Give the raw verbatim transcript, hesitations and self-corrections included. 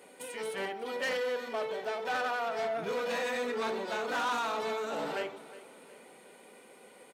Sucez, nous des matons d'Ardard, nous des matons d'Ardard.